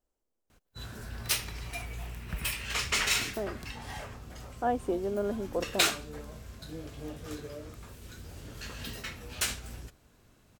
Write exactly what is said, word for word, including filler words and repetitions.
Ay, ay sí, a ellos no les importa nada.